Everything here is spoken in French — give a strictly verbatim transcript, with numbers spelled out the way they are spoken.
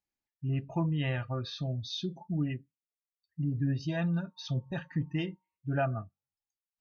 Les premières sont secouées, les deuxièmes sont percutées de la main.